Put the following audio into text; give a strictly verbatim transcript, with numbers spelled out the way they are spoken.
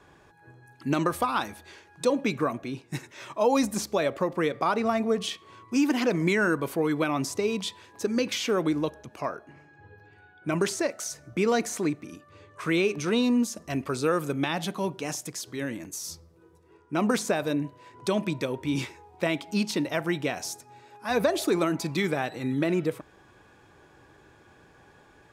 Number five, don't be grumpy. Always display appropriate body language. We even had a mirror before we went on stage to make sure we looked the part. Number six, be like Sleepy. Create dreams and preserve the magical guest experience. Number seven, don't be dopey. Thank each and every guest. I eventually learned to do that in many different